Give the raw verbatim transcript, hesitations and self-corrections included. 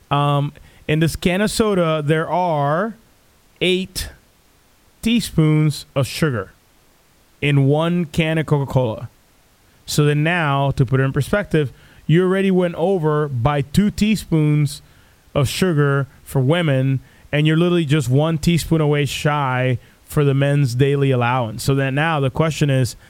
Um, in this can of soda, there are eight teaspoons of sugar in one can of Coca-Cola. So then now, to put it in perspective, you already went over by two teaspoons of sugar for women, and you're literally just one teaspoon away shy for the men's daily allowance. So then now the question is,